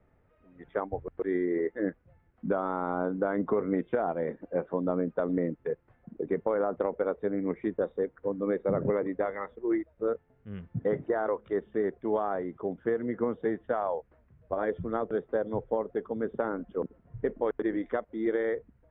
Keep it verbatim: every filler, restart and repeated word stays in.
diciamo così, da, da incorniciare eh, fondamentalmente, perché poi l'altra operazione in uscita secondo me sarà quella di Douglas Luiz. Mm. È chiaro che se tu hai confermi con Seixão, vai su un altro esterno forte come Sancho e poi devi capire